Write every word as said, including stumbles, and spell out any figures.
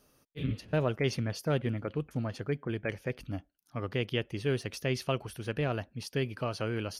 Eelmisel päeval käisime staadioniga tutvumas ja kõik oli perfektne, aga keegi jättis ööseks täisvalgustuse peale, mis tõigi kaasa öölast.